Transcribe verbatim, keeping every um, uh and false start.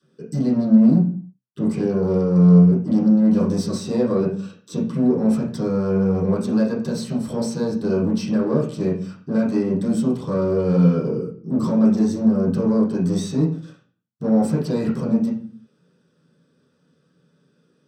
Il est minuit, donc heu, il est minuit, l'heure des sorcières, heu, qui est plus en fait, heu, on va dire l'adaptation française de Witching Hour, qui est l'un des deux autres, heu, grands magazines d'horreur de D C. Bon, en fait, là, ils reprenaient des